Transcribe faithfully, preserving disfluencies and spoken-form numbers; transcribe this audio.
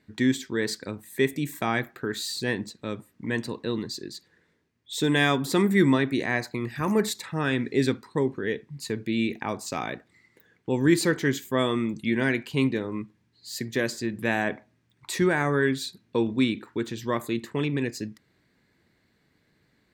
reduced risk of fifty-five percent of mental illnesses. So now, some of you might be asking, how much time is appropriate to be outside? Well, researchers from the United Kingdom suggested that two hours a week, which is roughly twenty minutes a day,